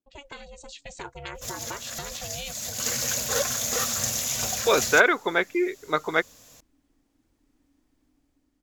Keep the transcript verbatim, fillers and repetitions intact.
que a inteligência artificial tem me ajudado bastante nisso. Pô, sério? Como é que... Mas como é que...